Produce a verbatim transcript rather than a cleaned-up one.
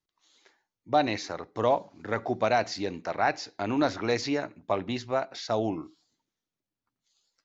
Van ésser, però, recuperats i enterrats en una església pel bisbe Saül.